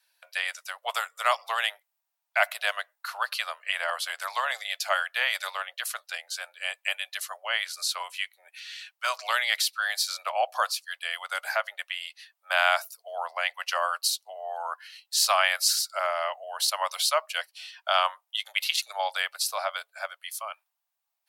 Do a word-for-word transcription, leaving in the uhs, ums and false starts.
day that they're, well, they're, they're not learning academic curriculum eight hours a day. They're learning the entire day. They're learning different things and, and, and in different ways. And so if you can build learning experiences into all parts of your day without having to be math or language arts or science uh, or some other subject, um, you can be teaching them all day but still have it have it be fun.